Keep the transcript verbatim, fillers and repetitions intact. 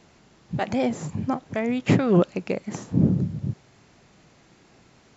but that is not very true I guess